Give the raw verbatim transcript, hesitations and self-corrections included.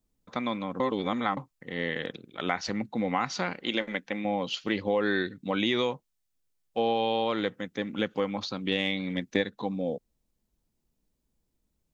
plátano nosotros la, eh, la hacemos como masa y le metemos frijol molido o le, metem- le podemos también meter como